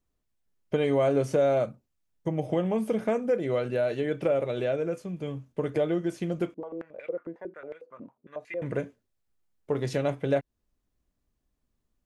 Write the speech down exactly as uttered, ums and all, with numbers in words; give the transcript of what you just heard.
Pero igual, o sea, como jugué en Monster Hunter, igual ya, ya hay otra realidad del asunto. Porque algo que sí no te puedo R P G tal vez, bueno, no siempre. Porque si hay unas peleas